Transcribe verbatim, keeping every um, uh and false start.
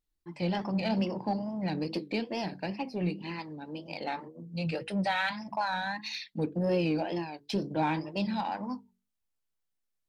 Thế là có nghĩa là mình cũng không làm việc trực tiếp với cả các khách du lịch Hàn, mà mình lại làm như kiểu trung gian qua một người gọi là trưởng đoàn ở bên họ đúng không?